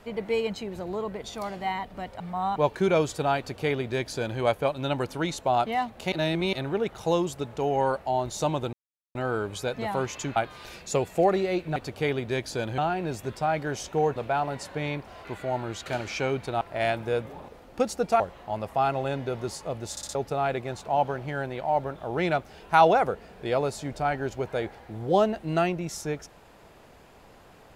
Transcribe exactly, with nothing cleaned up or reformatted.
to be, and she was a little bit short of that, but mom. Well, kudos tonight to Kaylee Dixon, who I felt in the number three spot yeah. came to Amy and really closed the door on some of the nerves that yeah. the first two. So forty-eight nine to Kaylee Dixon. Who nine is the Tigers scored the balance beam. Performers kind of showed tonight, and uh, puts the Tigers on the final end of this of the still tonight against Auburn here in the Auburn Arena. However, the L S U Tigers with a one ninety-six